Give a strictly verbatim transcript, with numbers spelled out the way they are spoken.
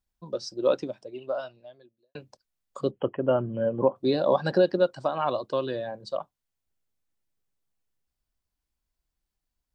بس دلوقتي محتاجين بقى نعمل بلان، خطة كده ن- نروح بيها. او احنا كده كده اتفقنا على ايطاليا يعني، صح؟